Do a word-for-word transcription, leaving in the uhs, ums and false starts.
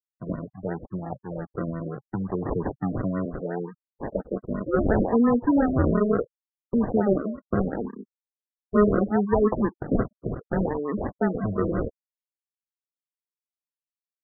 there's not like any invasive species or stuff like that. And then too, you said it, um, you know, if you write it, um,